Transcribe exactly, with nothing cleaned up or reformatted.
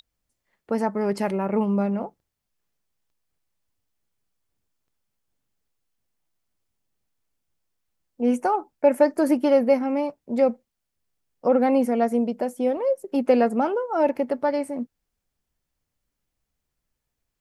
Pues aprovechar la rumba, ¿no? ¿Listo? Perfecto. Si quieres, déjame, yo organizo las invitaciones y te las mando a ver qué te parecen.